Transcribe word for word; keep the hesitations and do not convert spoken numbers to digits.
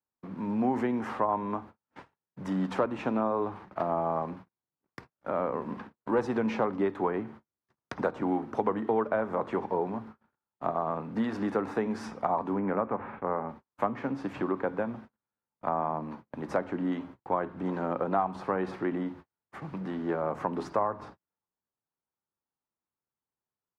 moving from the traditional um, uh, residential gateway that you probably all have at your home. Uh, these little things are doing a lot of uh, functions if you look at them. Um, and it's actually quite been a, an arms race really from the, uh, from the start.